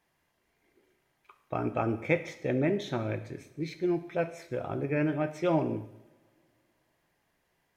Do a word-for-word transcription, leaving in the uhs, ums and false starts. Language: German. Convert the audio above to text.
Beim Bankett der Menschheit ist nicht genug Platz für alle Generationen.